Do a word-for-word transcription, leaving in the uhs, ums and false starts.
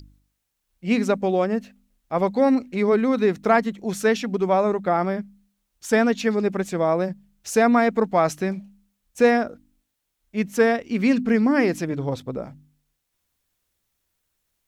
їх заполонять, Авакум і його люди втратять усе, що будували руками, все, над чим вони працювали, все має пропасти. Це, і, це, і він приймає це від Господа.